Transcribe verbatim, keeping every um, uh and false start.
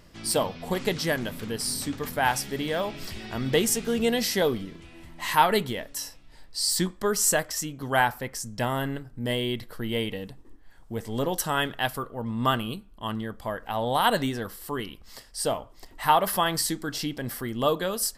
So, quick agenda for this super fast video. I'm basically going to show you how to get super sexy graphics done, made, created with little time, effort, or money on your part. A lot of these are free. So, how to find super cheap and free logos,